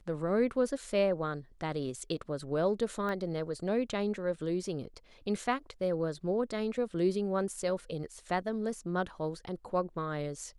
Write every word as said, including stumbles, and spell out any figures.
The road was a fair one, that is, it was well defined and there was no danger of losing it. In fact, there was more danger of losing oneself in its fathomless mud holes and quagmires.